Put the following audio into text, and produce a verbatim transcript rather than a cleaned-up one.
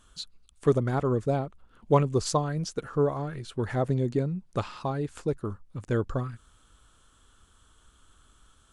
For the matter of that, one of the signs that her eyes were having again the high flicker of their prime.